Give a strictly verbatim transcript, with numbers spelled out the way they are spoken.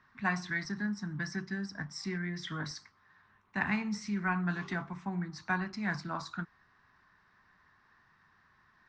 place residents and visitors at serious risk. The A N C-run Militiaporfong municipality has lost control